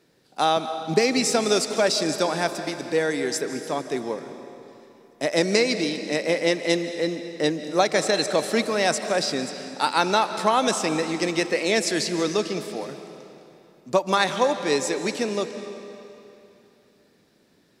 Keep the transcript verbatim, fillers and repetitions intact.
Um, maybe some of those questions don't have to be the barriers that we thought they were. And, and maybe, and, and, and, and like I said, it's called frequently asked questions. I, I'm not promising that you're going to get the answers you were looking for. But my hope is that we can look